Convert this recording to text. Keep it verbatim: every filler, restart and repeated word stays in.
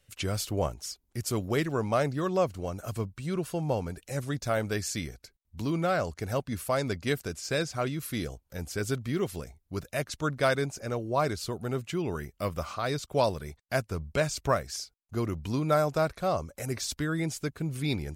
just once. It's a way to remind your loved one of a beautiful moment every time they see it. Blue Nile can help you find the gift that says how you feel and says it beautifully, with expert guidance and a wide assortment of jewelry of the highest quality at the best price. Go to Blue Nile dot com and experience the convenience